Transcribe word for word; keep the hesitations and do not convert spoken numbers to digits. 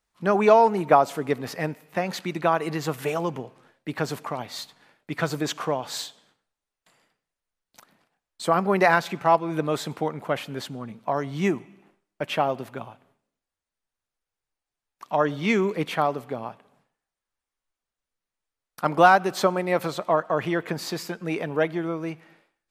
No, we all need God's forgiveness, and thanks be to God, it is available because of Christ, because of his cross. So I'm going to ask you probably the most important question this morning. Are you a child of God? Are you a child of God? I'm glad that so many of us are, are here consistently and regularly.